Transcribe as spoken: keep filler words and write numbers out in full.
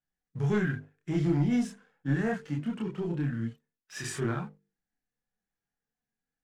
brûle et ionise l'air qui est tout autour de lui. C'est cela?